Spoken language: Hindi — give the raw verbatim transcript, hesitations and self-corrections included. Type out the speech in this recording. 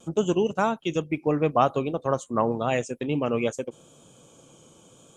तो जरूर था कि जब भी कॉल पे बात होगी ना थोड़ा सुनाऊंगा, ऐसे तो नहीं मानोगे, ऐसे तो